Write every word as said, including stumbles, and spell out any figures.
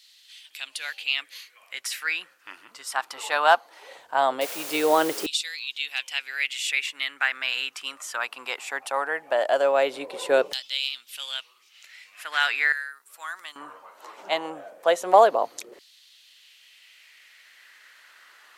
Come to our camp. It's free. Mm-hmm. Just have to show up. Um, if you do want a t-shirt, you do have to have your registration in by May eighteenth so I can get shirts ordered. But otherwise, you can show up that day and fill up, fill out your form and and play some volleyball.